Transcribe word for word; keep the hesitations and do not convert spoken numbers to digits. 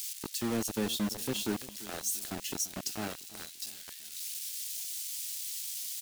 Two reservations officially comprise the country's entire